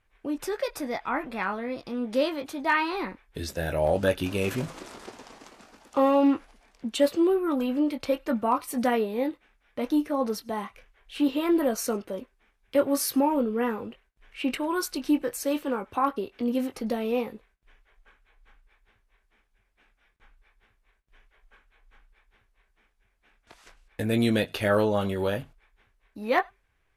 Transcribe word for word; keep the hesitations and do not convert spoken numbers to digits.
We took it to the art gallery and gave it to Diane. Is that all Becky gave you? Um, just when we were leaving to take the box to Diane, Becky called us back. She handed us something. It was small and round. She told us to keep it safe in our pocket and give it to Diane. And then you met Carol on your way? Yep.